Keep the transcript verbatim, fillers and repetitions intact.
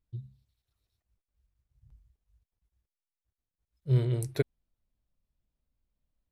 嗯嗯，对。